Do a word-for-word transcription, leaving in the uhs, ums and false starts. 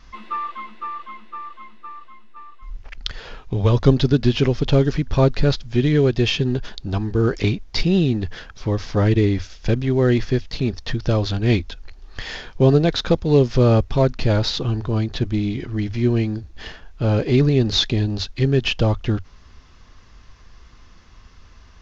Welcome to the Digital Photography Podcast Video Edition number eighteen for Friday, February fifteenth, two thousand eight. Well, in the next couple of uh, podcasts, I'm going to be reviewing uh, Alien Skin's Image Doctor